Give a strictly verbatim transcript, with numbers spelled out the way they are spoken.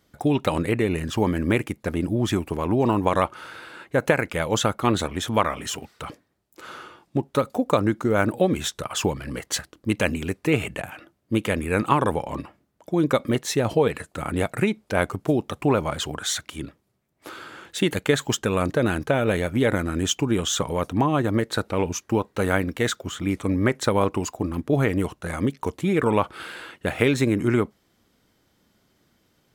Kulta on edelleen Suomen merkittävin uusiutuva luonnonvara ja tärkeä osa kansallisvarallisuutta. Mutta kuka nykyään omistaa Suomen metsät? Mitä niille tehdään? Mikä niiden arvo on? Kuinka metsiä hoidetaan ja riittääkö puuta tulevaisuudessakin? Siitä keskustellaan tänään täällä ja vieraanani studiossa ovat maa- ja metsätaloustuottajain keskusliiton metsävaltuuskunnan puheenjohtaja Mikko Tiirola ja Helsingin yliopiston